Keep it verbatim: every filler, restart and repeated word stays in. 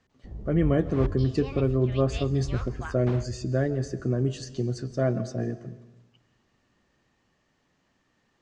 Помимо этого, Комитет провел два совместных официальных заседания с Экономическим и социальным советом.